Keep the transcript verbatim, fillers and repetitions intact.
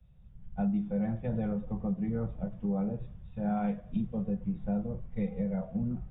A diferencia de los cocodrilos actuales, se ha hipotetizado que era un